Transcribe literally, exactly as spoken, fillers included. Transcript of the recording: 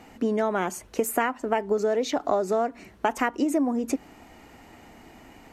بینام است که ثبت و گزارش آزار و تبعیض محیط